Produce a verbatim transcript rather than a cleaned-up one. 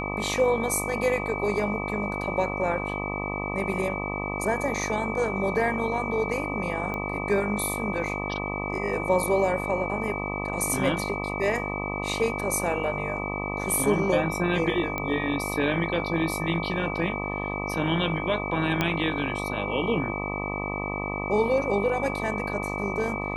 Bir şey olmasına gerek yok. O yamuk yumuk tabaklar, ne bileyim. Zaten şu anda modern olan da o değil mi ya? Görmüşsündür. E, vazolar falan hep Hı. asimetrik ve şey tasarlanıyor. Tamam, ben Kusurlu sana bir görünüm. e, seramik atölyesi linkini atayım. Sen ona bir bak, bana hemen geri dönüş sağla, olur mu? Olur olur ama kendi katıldığın